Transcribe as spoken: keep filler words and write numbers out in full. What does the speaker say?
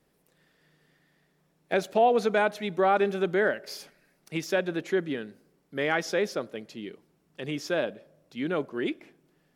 As Paul was about to be brought into the barracks, he said to the tribune, "May I say something to you?" And he said, "Do you know Greek?"